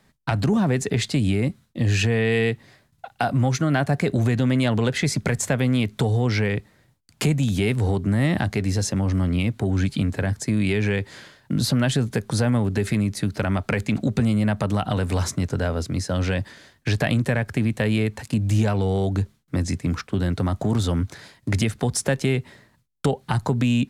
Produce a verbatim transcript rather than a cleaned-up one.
A druhá vec ešte je, že možno na také uvedomenie alebo lepšie si predstavenie toho, že kedy je vhodné a kedy zase možno nie použiť interakciu, je, že som našiel takú zaujímavú definíciu, ktorá ma predtým úplne nenapadla, ale vlastne to dáva zmysel, že, že tá interaktivita je taký dialóg medzi tým študentom a kurzom, kde v podstate to akoby